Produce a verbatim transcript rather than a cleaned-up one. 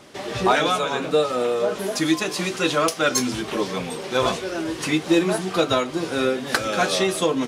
Aynı Devam zamanda e, tweet'e tweet'le cevap verdiğimiz bir program oldu. Devam. Tweetlerimiz bu kadardı. E, Birkaç şey sormak